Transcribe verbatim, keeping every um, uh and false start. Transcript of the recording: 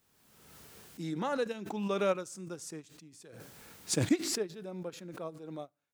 iman eden kulları arasında seçtiyse, sen hiç secdeden başını kaldırma,